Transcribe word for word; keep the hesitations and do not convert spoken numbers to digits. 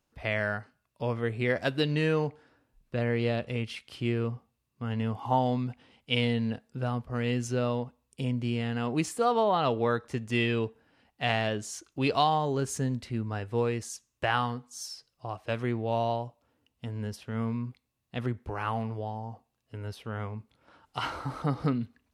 pair over here at the new Better Yet H Q, my new home in Valparaiso, Indiana. We still have a lot of work to do as we all listen to my voice bounce off every wall in this room, every brown wall in this room. Um,